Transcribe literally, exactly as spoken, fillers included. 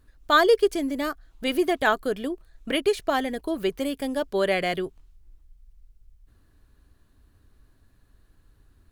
పాలికి చెందిన వివిధ ఠాకూర్ లు బ్రిటిష్ పాలనకు వ్యతిరేకంగా పోరాడారు.